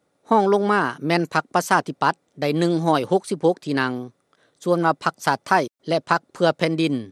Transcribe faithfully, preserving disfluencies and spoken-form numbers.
ห้องลงมาแม่นพรรคประชาธิปัตย์ได้หนึ่งร้อยหกสิบหกที่นั่งส่วนว่าพรรคชาติไทยและพรรคเพื่อแผ่นดิน